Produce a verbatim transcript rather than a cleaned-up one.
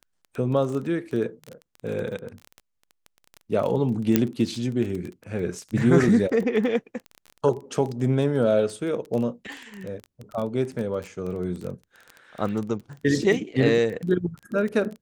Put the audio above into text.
Yılmaz da diyor ki e, ya oğlum bu gelip geçici bir hev- heves. Biliyoruz ya. Çok çok dinlemiyor Ersoy'u. Ona e, kavga etmeye başlıyorlar o yüzden. Anladım. Gelip Şey gelip e, geçici bir heves derken